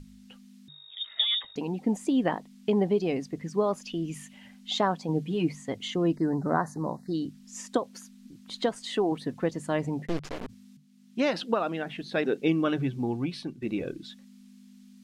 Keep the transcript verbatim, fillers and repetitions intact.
And you can see that in the videos, because whilst he's shouting abuse at Shoigu and Gerasimov, he stops just short of criticizing Putin. Yes, well, I mean, I should say that in one of his more recent videos,